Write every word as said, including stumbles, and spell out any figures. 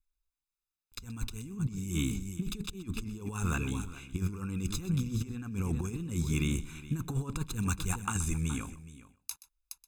Kiama kia U D A nikio kiyukirie wathani ithurano-ini kia ngiri igĩrĩ na mĩrongo ĩrĩ na igĩrĩ na kuhota kiama kia Azimio.